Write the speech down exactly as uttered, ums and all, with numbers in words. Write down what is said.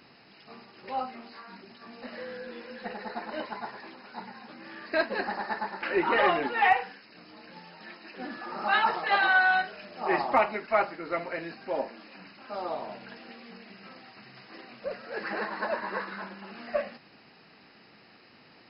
Hey, get in there. Well done. It's partly fast because I'm in his sport. Oh.